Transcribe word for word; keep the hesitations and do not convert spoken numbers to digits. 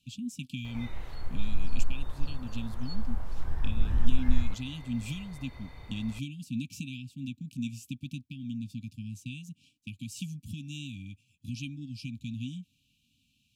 C'est que euh, je parlais tout à l'heure de James Bond, euh, il y a une, j'allais dire, d'une violence des coups. Il y a une violence, une accélération des coups qui n'existait peut-être pas en dix-neuf cent quatre-vingt-seize. C'est-à-dire que si vous prenez euh, Roger Moore ou Sean Connery,